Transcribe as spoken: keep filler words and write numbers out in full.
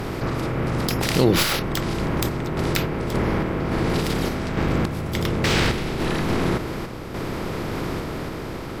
Oof.